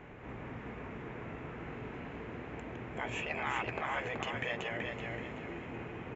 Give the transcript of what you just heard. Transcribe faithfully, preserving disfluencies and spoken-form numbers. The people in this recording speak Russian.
Афина, открой Википедию.